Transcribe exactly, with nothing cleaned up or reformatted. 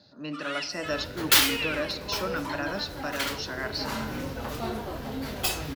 mentre les sedes locomotores són emprades per arrossegar-se.